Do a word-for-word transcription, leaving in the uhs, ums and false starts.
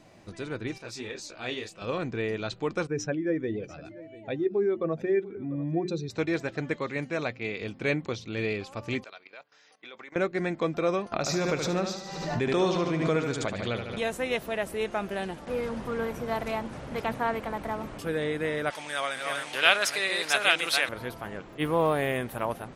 Noches, Beatriz, así es. Ahí he estado, entre las puertas de salida y de llegada. Allí he podido conocer muchas historias de gente corriente a la que el tren pues les facilita la vida. Y lo primero que me he encontrado ha sido personas de todos los rincones de España, claro. Yo soy de fuera, soy de Pamplona. De un pueblo de Ciudad Real, de Calzada de Calatrava. Soy de, de la Comunidad Valenciana. Yo la verdad es que nací en Rusia, pero soy español. Vivo en Zaragoza.